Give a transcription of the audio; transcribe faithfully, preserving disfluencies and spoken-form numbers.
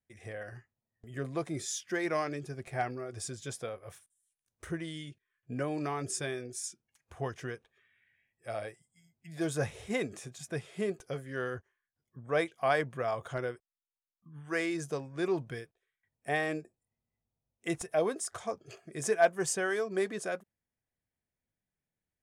hair. You're looking straight on into the camera. This is just a, a pretty no-nonsense portrait. Uh, there's a hint, just a hint of your right eyebrow kind of raised a little bit. And it's, I wouldn't call, is it adversarial? Maybe it's ad.